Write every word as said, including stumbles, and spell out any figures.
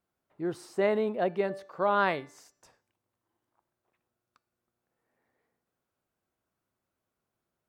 You're sinning against Christ.